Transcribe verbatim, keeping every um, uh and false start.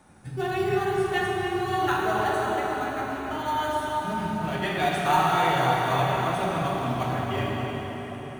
Lagi nggak setara ya, kalau masa nggak pakai game.